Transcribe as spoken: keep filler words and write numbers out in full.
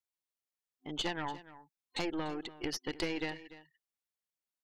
In general, payload is the data